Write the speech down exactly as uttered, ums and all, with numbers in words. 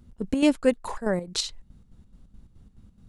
But be of good courage.